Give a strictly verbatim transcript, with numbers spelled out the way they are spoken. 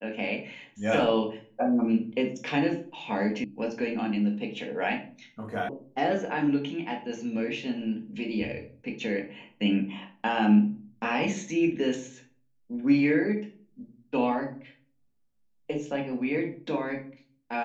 Okay. Yeah. So um, it's kind of hard to what's going on in the picture, right? Okay. As I'm looking at this motion video picture thing, um, I see this weird dark, it's like a weird dark